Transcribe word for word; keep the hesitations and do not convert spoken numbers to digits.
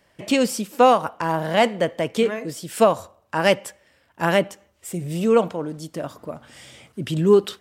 Attaquer aussi fort, arrête d'attaquer ouais. aussi fort. Arrête, arrête. C'est violent pour l'auditeur, quoi. Et puis l'autre,